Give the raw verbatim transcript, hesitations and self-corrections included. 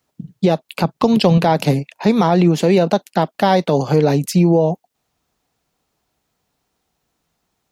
日及公眾假期，喺馬料水有得搭街渡去荔枝窩